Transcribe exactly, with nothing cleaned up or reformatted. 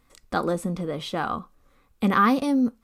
that listen to this show. And I am